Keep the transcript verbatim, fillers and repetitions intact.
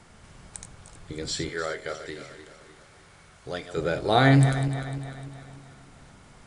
You can see here I got the length of that line.